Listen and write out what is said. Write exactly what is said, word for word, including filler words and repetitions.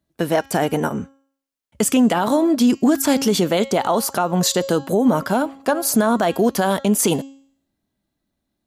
Wettbewerb teilgenommen. Es ging darum, die urzeitliche Welt der Ausgrabungsstätte Bromacker ganz nah bei Gotha in Szene